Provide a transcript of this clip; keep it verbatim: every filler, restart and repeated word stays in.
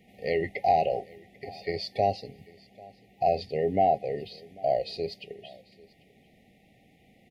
Eric Idle is his cousin, as their mothers are sisters.